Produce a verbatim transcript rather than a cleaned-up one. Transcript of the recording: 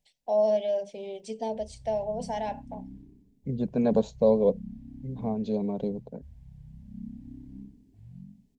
और फिर जितना बचता होगा वो सारा आपका। जितने बचता होगा। हाँ जी, हमारे होता है।